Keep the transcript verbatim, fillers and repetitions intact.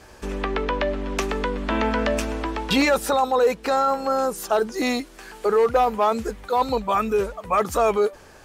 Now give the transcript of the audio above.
जी अस्सलाम वालेकुम सर जी, रोडा बंद, कम बंद, भट्ट साहब